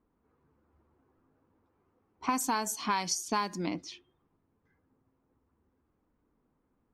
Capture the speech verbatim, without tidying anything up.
پس از هشتصد متر